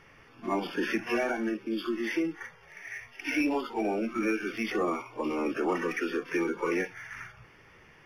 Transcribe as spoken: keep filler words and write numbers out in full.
vamos a decir, claramente insuficiente. Hicimos como un primer ejercicio cuando ante el ocho de septiembre, por allá,